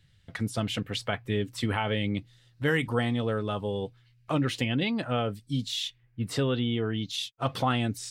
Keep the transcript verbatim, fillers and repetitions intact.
consumption perspective to having very granular level understanding of each utility or each appliance